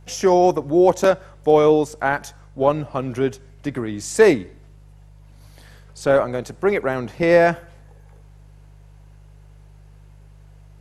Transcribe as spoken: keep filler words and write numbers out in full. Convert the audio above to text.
sure that water boils at one hundred degrees C. So I'm going to bring it round here.